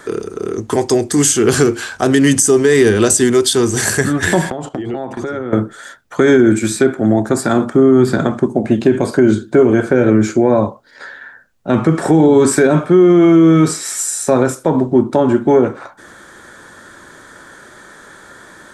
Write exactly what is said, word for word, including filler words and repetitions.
Euh, quand on touche euh, à mes nuits de sommeil, euh, là, c'est une autre chose. Euh, Je comprends, je C'est une autre comprends. Après, question. euh, après, euh, tu sais, pour mon cas, c'est un peu, c'est un peu compliqué parce que je devrais faire le choix un peu pro. C'est un peu, ça reste pas beaucoup de temps. Du coup, euh,